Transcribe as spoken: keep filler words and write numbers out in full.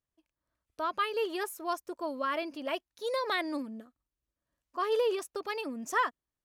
तपाईँले यस वस्तुको वारेन्टीलाई किन मान्नुहुन्न? कहिले यस्तो पनि हुन्छ?